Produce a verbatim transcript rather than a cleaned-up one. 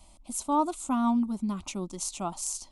His father frowned with natural distrust.